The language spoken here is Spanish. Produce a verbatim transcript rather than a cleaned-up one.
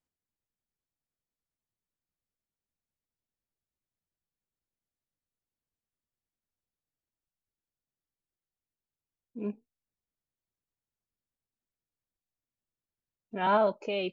Mm. Ah, ok,